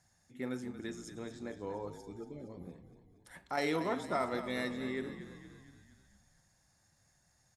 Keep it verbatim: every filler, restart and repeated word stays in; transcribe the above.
pequenas empresas, grandes negócios, tudo é bom, né? Aí eu gostava de ganhar dinheiro.